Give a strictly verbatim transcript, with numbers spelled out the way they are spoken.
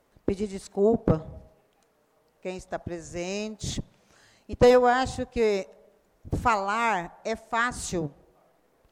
pedir desculpa quem está presente. Então, eu acho que falar é fácil,